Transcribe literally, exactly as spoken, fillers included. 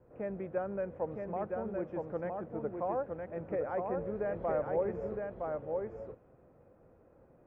can be done then from a smartphone which is connected to the car, and I can do that by a voice.